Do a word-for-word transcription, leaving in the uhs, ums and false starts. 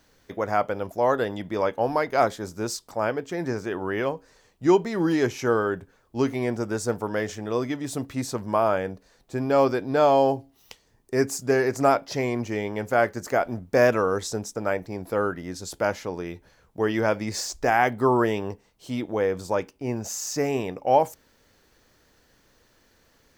what happened in Florida, and you'd be like, oh my gosh, is this climate change? Is it real? You'll be reassured looking into this information. It'll give you some peace of mind to know that no, it's there, it's not changing. In fact, it's gotten better since the nineteen thirties, especially, where you have these staggering heat waves, like insane, off